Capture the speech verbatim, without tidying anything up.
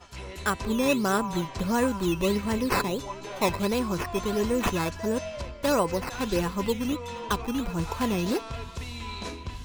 আপোনাৰ মা বৃদ্ধ আৰু দুৰ্বল হোৱালৈ চাই সঘনাই হস্পিটেললৈ যোৱাৰ ফলত তেওঁৰ অৱস্থা বেয়া হ'ব বুলি আপুনি ভয় খোৱা নাইনে?